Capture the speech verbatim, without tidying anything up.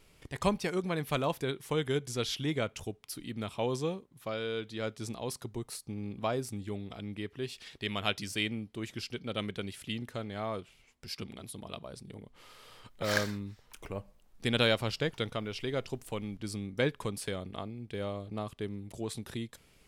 Da kommt ja irgendwann im Verlauf der Folge dieser Schlägertrupp zu ihm nach Hause, weil die halt diesen ausgebüxten Waisenjungen angeblich, dem man halt die Sehnen durchgeschnitten hat, damit er nicht fliehen kann. Ja, bestimmt ein ganz normaler Waisenjunge. Ähm, Klar. Den hat er ja versteckt. Dann kam der Schlägertrupp von diesem Weltkonzern an, der nach dem großen Krieg